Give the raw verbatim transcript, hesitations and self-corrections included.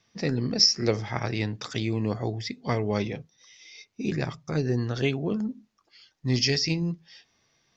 Talemmast n lebḥer yenṭeq yiwen n uḥewtiw ɣer wayeḍ: Ilaq ad nɣiwel, neǧǧa tin.